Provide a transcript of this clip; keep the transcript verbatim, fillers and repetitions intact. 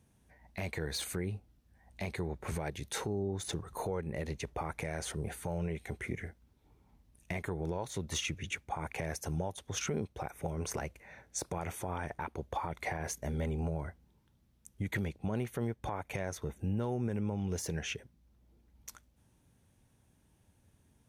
Anchor is free. Anchor will provide you tools to record and edit your podcast from your phone or your computer. Anchor will also distribute your podcast to multiple streaming platforms like Spotify, Apple Podcasts, and many more. You can make money from your podcast with no minimum listenership.